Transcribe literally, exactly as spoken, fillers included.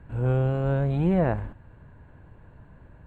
เฮ้ย